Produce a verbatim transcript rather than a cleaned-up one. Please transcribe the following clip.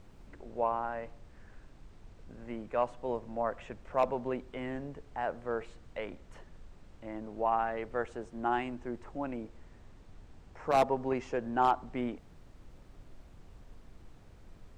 why the Gospel of Mark should probably end at verse eight, and why verses nine through twenty probably should not be